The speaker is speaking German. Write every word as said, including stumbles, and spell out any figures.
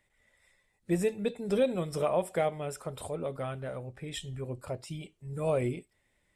Wir sind mittendrin, unsere Aufgaben als Kontrollorgan der europäischen Bürokratie neu